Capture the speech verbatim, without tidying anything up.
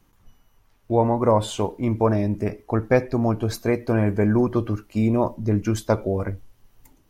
Uomo grosso, imponente, col petto molto stretto nel velluto turchino del Giustacuore.